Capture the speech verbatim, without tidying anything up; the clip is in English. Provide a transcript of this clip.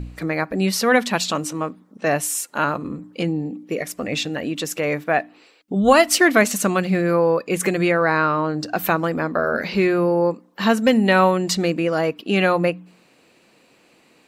coming up. And you sort of touched on some of this um, in the explanation that you just gave, but what's your advice to someone who is going to be around a family member who has been known to maybe like, you know, make